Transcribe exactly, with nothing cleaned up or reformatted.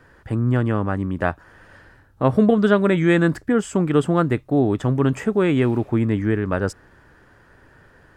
백 년여 만입니다. 어, 홍범도 장군의 유해는 특별수송기로 송환됐고 정부는 최고의 예우로 고인의 유해를 맞았습니다.